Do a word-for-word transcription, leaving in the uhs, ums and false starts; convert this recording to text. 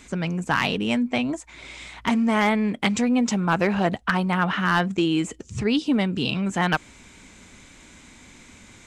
some anxiety and things. And then entering into motherhood, I now have these three human beings, and